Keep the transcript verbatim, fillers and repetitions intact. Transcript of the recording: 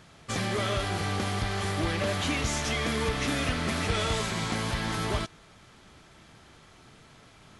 kissed you, I couldn't become